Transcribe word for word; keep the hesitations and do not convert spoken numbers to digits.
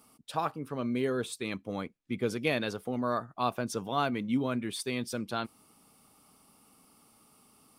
talking from a mirror standpoint, because again, as a former offensive lineman, you understand sometimes